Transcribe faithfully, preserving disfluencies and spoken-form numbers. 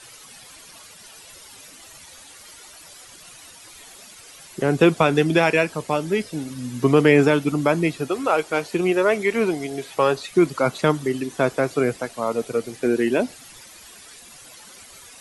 Yani tabii pandemide her yer kapandığı için buna benzer durum ben de yaşadım da arkadaşlarımı yine ben görüyordum, gündüz falan çıkıyorduk. Akşam belli bir saatten sonra yasak vardı hatırladığım kadarıyla.